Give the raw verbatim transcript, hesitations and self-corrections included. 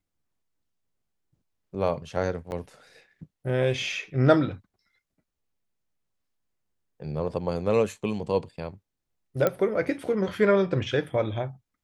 لا مش عارف برضه. ماشي، النملة. انما طب ما النمله مش في كل المطابخ يا عم. ده في كل، اكيد في كل ما في نملة انت مش شايفها ولا حاجة.